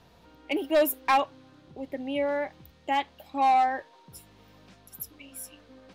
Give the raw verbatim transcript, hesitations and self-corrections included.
And he goes out with the mirror. That car, it's amazing.